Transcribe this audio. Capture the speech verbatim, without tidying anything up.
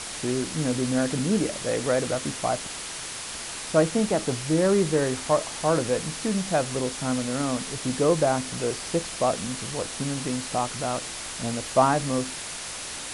to, you know, the American media. They write about these five. So I think at the very, very heart, heart of it, and students have little time on their own, if you go back to the six buttons of what human beings talk about and the five most